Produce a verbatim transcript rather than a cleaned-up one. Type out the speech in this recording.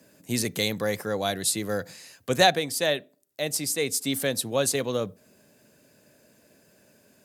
He's a game breaker at wide receiver. But that being said, N C State's defense was able to